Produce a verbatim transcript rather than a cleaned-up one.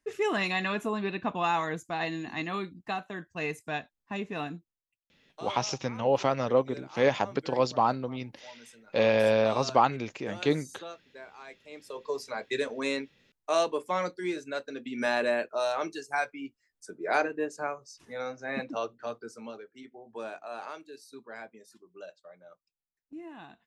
you feeling? I know it's only been a couple hours, but I, I know you got third place, but how you feeling? وحست ان هو فعلا الراجل، فهي حبته غصب عنه. مين؟ آه غصب عن الكينج. Uh, but final three is nothing to be mad at. Uh, I'm just happy to be out of this house. You know what I'm saying? Talk talk to some other people, but uh, I'm just super happy and super blessed right now. Yeah.